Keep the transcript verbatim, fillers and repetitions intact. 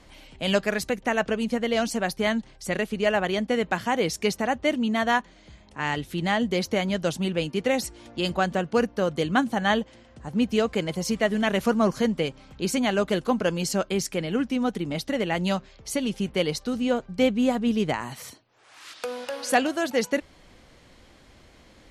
En lo que respecta a la provincia de León, Sebastián se refirió a la variante de Pajares, que estará terminada al final de este año dos mil veintitrés. Y en cuanto al puerto del Manzanal, admitió que necesita de una reforma urgente y señaló que el compromiso es que en el último trimestre del año se licite el estudio de viabilidad. Saludos de Esther.